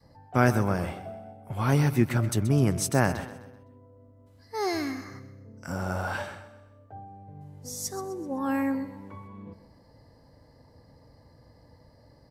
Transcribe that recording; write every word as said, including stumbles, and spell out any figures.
By the way, why have you come to me instead? uh... So warm.